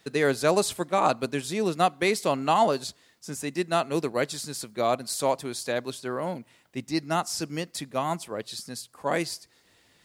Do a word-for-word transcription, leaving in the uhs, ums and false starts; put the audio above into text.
that they are zealous for God, but their zeal is not based on knowledge, since they did not know the righteousness of God and sought to establish their own. They did not submit to God's righteousness. Christ